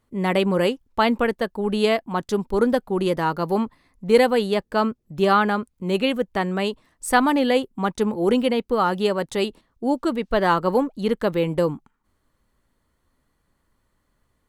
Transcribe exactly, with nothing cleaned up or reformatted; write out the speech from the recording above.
நடைமுறை, பயன்படுத்தக்கூடிய மற்றும் பொருந்தக்கூடியதாகவும், திரவ இயக்கம், தியானம், நெகிழ்வுத்தன்மை, சமநிலை மற்றும் ஒருங்கிணைப்பு ஆகியவற்றை ஊக்குவிப்பதாகவும் இருக்க வேண்டும்.